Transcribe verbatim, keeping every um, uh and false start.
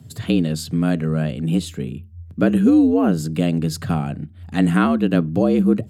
heinous murderer in history. But who was Genghis Khan, and how did a boyhood